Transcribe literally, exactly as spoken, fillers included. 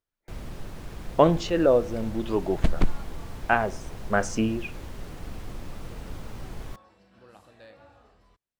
آنچه لازم بود رو گفتم. از مسیر